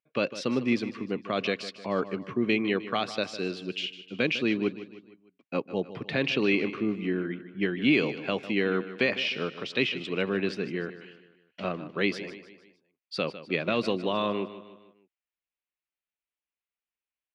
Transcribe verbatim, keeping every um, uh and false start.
but some of these improvement projects are improving your processes, which eventually would uh, will potentially improve your your yield, healthier fish or crustaceans, whatever it is that you're um, raising. So yeah, that was a long